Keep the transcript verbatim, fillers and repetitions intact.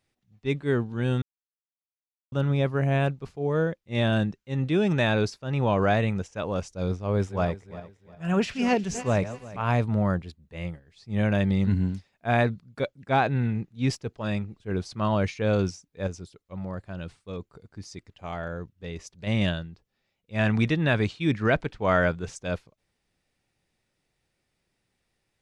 bigger room than we ever had before. And in doing that, it was funny while writing the set list, I was always like, like man, I wish we had just like five more just bangers. You know what I mean? Mm-hmm. I'd g- gotten used to playing sort of smaller shows as a, a more kind of folk acoustic guitar based band. And we didn't have a huge repertoire of this stuff.